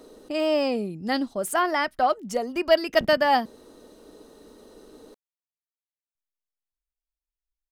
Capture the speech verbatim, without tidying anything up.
ಹೇ, ನನ್ ಹೊಸಾ ಲ್ಯಾಪ್‌ಟಾಪ್ ಜಲ್ದಿ ಬರ್ಲಿಕತ್ತದ!